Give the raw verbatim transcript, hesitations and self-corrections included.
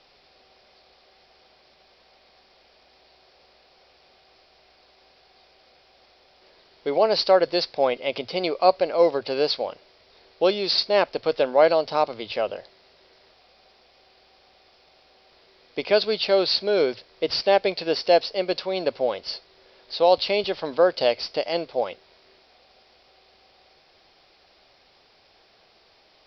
We want to start at this point and continue up and over to this one. We'll use snap to put them right on top of each other. Because we chose smooth, it's snapping to the steps in between the points. So I'll change it from vertex to endpoint.